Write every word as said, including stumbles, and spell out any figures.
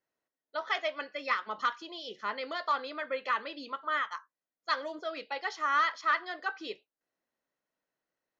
แล้วใครจะมันจะอยากมาพักที่นี่อีกคะในเมื่อตอนนี้มันบริการไม่ดีมากๆอ่ะสั่งรูมเซอร์วิสไปก็ช้าชาร์จเงินก็ผิด